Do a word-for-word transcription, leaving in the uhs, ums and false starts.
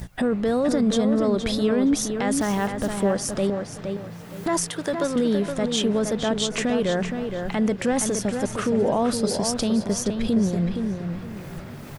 Her build and general appearance, as I have before stated, led us to the belief that she was a Dutch trader, and the dresses of the crew also sustained this opinion.